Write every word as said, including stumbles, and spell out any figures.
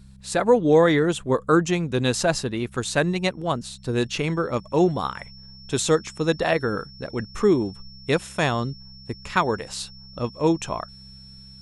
Several warriors were urging the necessity for sending at once to the chamber of Omai to search for the dagger that would prove, if found, the cowardice of Otar.